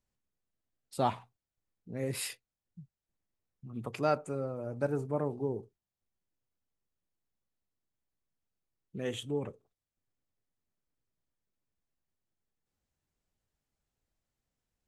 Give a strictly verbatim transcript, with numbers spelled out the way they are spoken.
صح. ماشي. انت طلعت آه، دارس بره وجوه. ماشي دورك.